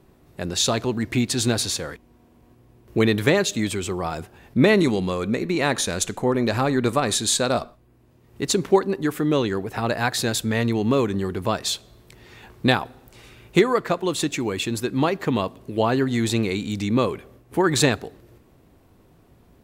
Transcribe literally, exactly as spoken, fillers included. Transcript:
and the cycle repeats as necessary. When advanced users arrive, manual mode may be accessed according to how your device is set up. It's important that you're familiar with how to access manual mode in your device. Now, here are a couple of situations that might come up while you're using A E D mode. For example,